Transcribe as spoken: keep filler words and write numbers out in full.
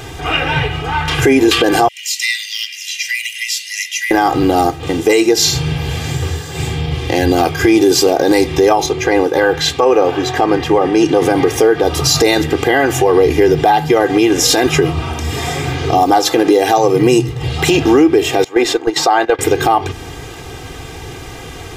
Creed has been helping stay along with training recently. They train out in uh, in Vegas, and uh, Creed is uh, and they they also train with Eric Spoto, who's coming to our meet November third. That's what Stan's preparing for right here, the backyard meet of the century. Um, that's going to be a hell of a meet. Pete Rubish has recently signed up for the competition.